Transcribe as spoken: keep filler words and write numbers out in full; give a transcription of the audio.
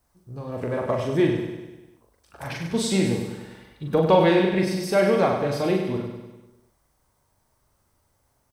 na primeira parte do vídeo? Acho impossível. Então talvez ele precise se ajudar, ter essa leitura.